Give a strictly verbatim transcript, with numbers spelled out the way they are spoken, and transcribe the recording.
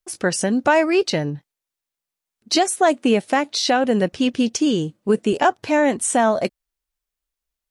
salesperson by region. Just like the effect showed in the P P T with the up parent cell